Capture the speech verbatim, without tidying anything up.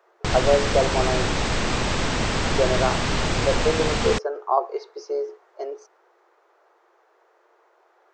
Other Salmonid genera. The delimitation of species in